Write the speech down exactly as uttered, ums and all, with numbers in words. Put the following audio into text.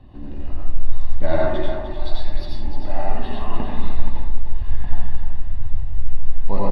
Batteries. Batteries. But